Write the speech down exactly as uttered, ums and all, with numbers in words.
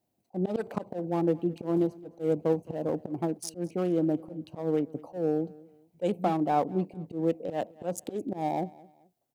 Another couple wanted to join us, but they had both had open heart surgery and they couldn't tolerate the cold. They found out we could do it at Westgate Mall.